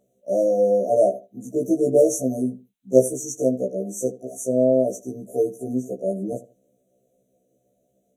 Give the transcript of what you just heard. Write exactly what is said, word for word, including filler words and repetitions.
Euh, alors, du côté des baisses, on a eu Dassault Systèmes qui a perdu sept pour cent, S T Microelectronics qui a perdu neuf pour cent.